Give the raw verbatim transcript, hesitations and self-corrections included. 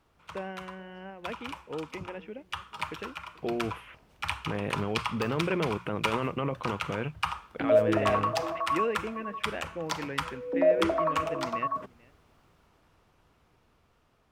Baki o Kengan Ashura, ¿cachai? Uff, me, me gusta, de nombre me gustan, pero no, no los conozco, a ver. Háblame de... Yo de Kengan Ashura como que lo intenté ver y no lo terminé.